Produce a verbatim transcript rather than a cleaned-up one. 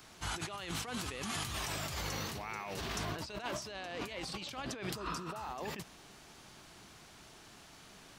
the guy in front of him. Wow. And so that's, uh, yeah, he's trying to overtake Duval.